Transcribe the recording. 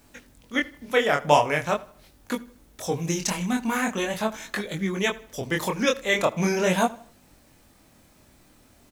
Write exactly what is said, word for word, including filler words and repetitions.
ไม่อยากบอกเลยครับคือผมดีใจมากๆเลยนะครับคือไอวิวเนี่ยผมเป็นคนเลือกเองกับมือเลยครับ